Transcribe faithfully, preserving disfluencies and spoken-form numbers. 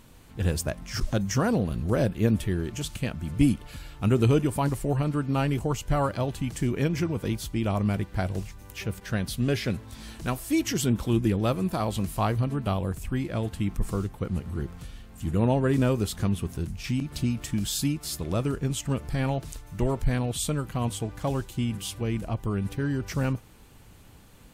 It has that dr- adrenaline red interior. It just can't be beat. Under the hood, you'll find a four hundred ninety horsepower L T two engine with eight-speed automatic paddle shift transmission. Now, features include the eleven thousand five hundred dollars three L T Preferred Equipment Group. If you don't already know, this comes with the G T two seats, the leather instrument panel, door panel, center console, color-keyed suede upper interior trim,